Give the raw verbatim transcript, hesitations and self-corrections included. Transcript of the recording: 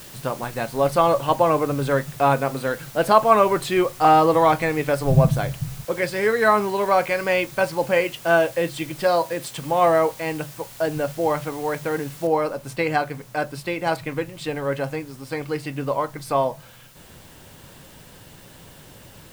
Stuff like that. So let's on, hop on over to Missouri, uh, not Missouri. Let's hop on over to uh, Little Rock Anime Festival website. Okay, so here we are on the Little Rock Anime Festival page. Uh, as you can tell, it's tomorrow and and the fourth, February third and fourth at the State House at the State House Convention Center, which I think is the same place they do the Arkansas